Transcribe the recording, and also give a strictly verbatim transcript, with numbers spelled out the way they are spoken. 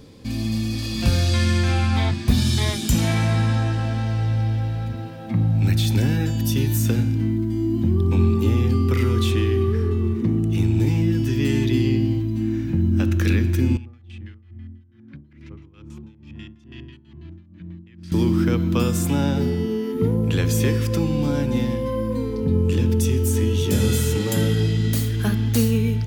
Ночная птица умнее прочих, иные двери открыты ночью, что глаз не видит, и вслух опасно. Для всех в тумане, для птицы ясно. А ты